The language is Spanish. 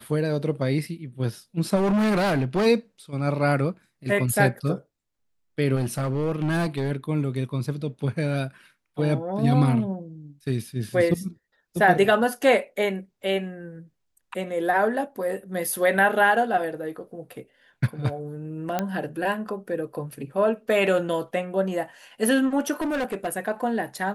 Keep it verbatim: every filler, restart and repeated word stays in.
fuera de otro país y, y, pues un sabor muy agradable. Puede sonar raro el concepto, Exacto. pero el sabor nada que ver con lo que el concepto pueda, pueda llamar. Oh, Sí, sí, sí, pues, súper, o sea, súper rico. digamos que en, en, en el habla, pues, me suena raro, la verdad, digo como que, como un manjar blanco, pero con frijol, pero no tengo ni idea. Eso es mucho como lo que pasa acá con la changua.